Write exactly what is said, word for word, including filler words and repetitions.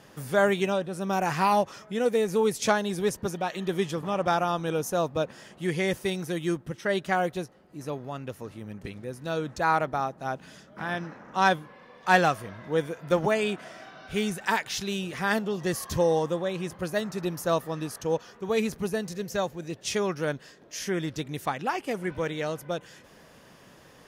Very, you know, it doesn't matter how, you know, there's always Chinese whispers about individuals, not about Amil herself, but you hear things or you portray characters. He's a wonderful human being. There's no doubt about that. And I've, I love him with the way he's actually handled this tour, the way he's presented himself on this tour, the way he's presented himself with the children, truly dignified, like everybody else, but